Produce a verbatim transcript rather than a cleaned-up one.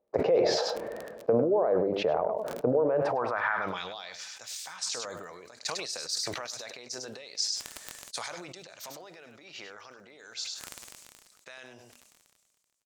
the case. The more I reach out, the more mentors I have in my life, the faster I grow. Like Tony says, compress decades into days. So how do we do that? If I'm only going to be here one hundred years, then